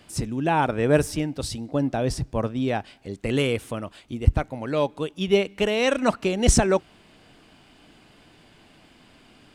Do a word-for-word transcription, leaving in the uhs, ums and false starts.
celular, de ver ciento cincuenta veces por día el teléfono y de estar como loco y de creernos que en esa locura